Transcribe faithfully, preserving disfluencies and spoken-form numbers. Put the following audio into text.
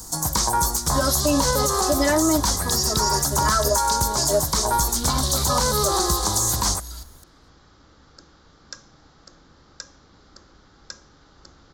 Los pinches generalmente son sólidos en agua, mientras que los pigmentos son sólidos.